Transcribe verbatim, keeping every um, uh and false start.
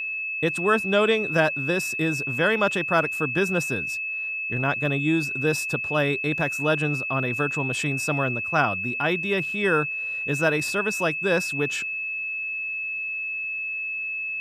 It's worth noting that this is very much a product for businesses. You're not going to use this to play Apex Legends on a virtual machine somewhere in the cloud. The idea here is that a service like this, which